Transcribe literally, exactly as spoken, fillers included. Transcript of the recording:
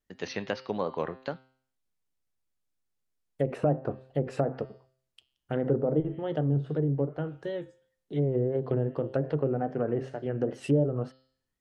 ¿Te sientas cómodo, correcto? Exacto, exacto. A mi propio ritmo y también súper importante eh, con el contacto con la naturaleza, viendo el cielo, no sé.